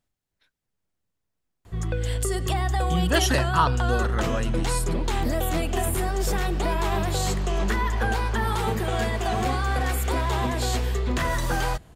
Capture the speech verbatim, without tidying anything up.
Invece Andor lo hai visto?